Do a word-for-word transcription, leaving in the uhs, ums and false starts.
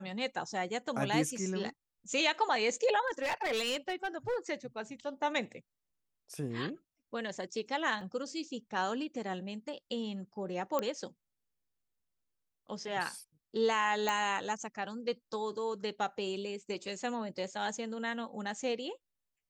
camioneta, o sea, ella tomó la decisión, sí, ya como a diez kilómetros, ya re lento, y cuando pum, se chocó así tontamente. Sí. Bueno, esa chica la han crucificado literalmente en Corea por eso. O sea, pues... la, la, la sacaron de todo, de papeles. De hecho, en ese momento ella estaba haciendo una, una serie